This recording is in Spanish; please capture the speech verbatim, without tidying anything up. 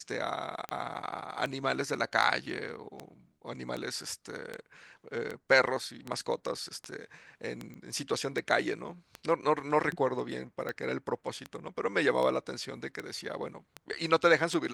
este, a, a animales de la calle o, o animales, este, eh, perros y mascotas este, en, en situación de calle, ¿no? No, no, no recuerdo bien para qué era el propósito, ¿no? Pero me llamaba la atención de que decía, bueno, y no te dejan subir